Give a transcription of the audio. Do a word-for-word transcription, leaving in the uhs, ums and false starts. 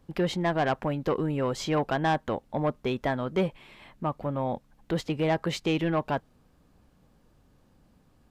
勉強しながらポイント運用をしようかなと思っていたので、まあ、このどうして下落しているのか